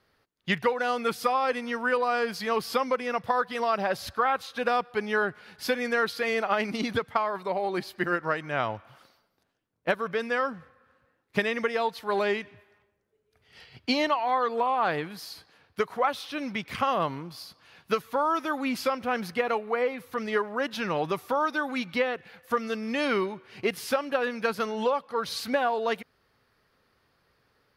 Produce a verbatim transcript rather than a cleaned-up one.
You'd go down the side and you realize, you know, somebody in a parking lot has scratched it up, and you're sitting there saying, I need the power of the Holy Spirit right now. Ever been there? Can anybody else relate? In our lives, the question becomes, the further we sometimes get away from the original, the further we get from the new, it sometimes doesn't look or smell like